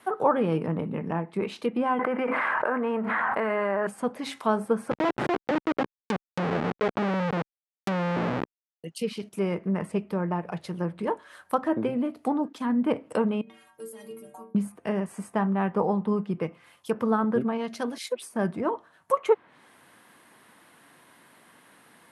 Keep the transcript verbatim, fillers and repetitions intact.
oraya yönelirler diyor. İşte bir yerde bir örneğin e, satış fazlası çeşitli sektörler açılır diyor. Fakat Hı. devlet bunu kendi örneğin özellikle komünist e, sistemlerde olduğu gibi yapılandırmaya çalışırsa diyor bu çok